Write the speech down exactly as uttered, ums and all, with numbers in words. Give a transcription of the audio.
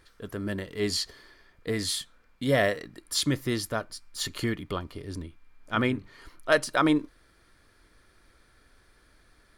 at the minute is is yeah, Smith is that security blanket, isn't he? I mean, I mean,